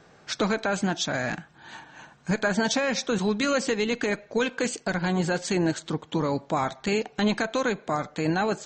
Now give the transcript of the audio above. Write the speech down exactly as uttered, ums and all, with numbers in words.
Што гэта азначае? Гэта азначае, што згубілася вялікая колькасць арганізацыйных структураў партыі, а некаторыя партыі нават